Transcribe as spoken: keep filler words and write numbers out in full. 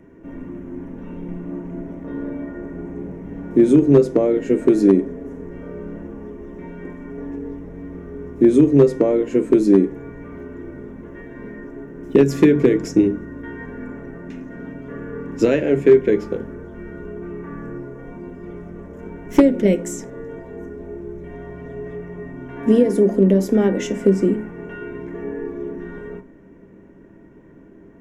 Wir suchen das Magische für Sie. Wir suchen das Magische für Sie. Jetzt Fehlplexen. Sei ein Fehlplexer. Fehlplex. Wir suchen das Magische für Sie.